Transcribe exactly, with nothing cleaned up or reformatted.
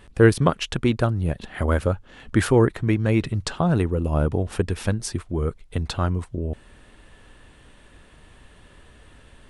There is much to be done yet, however, before it can be made entirely reliable for defensive work in time of war.